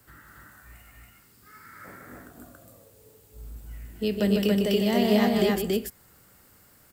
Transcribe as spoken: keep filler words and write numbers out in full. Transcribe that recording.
ये बन के तैयार है, आप देख